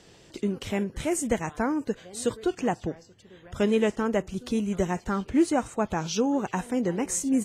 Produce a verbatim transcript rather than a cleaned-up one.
Une crème très hydratante sur toute la peau. Prenez le temps d'appliquer l'hydratant plusieurs fois par jour afin de maximiser